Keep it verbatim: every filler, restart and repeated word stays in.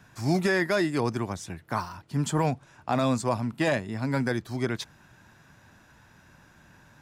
두 개가 이게 어디로 갔을까? 김초롱 아나운서와 함께 이 한강다리 두 개를